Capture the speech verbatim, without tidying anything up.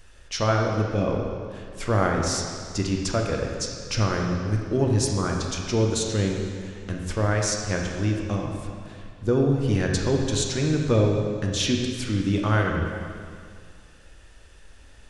Trial of the bow. Thrice did he tug at it, trying with all his might to draw the string, and thrice he had to leave off, though he had hoped to string the bow and shoot through the iron.